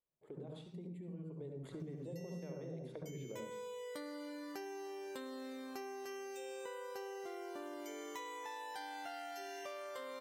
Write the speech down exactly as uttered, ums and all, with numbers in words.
d'architecture urbaine privée bien conservée à Kragujevac.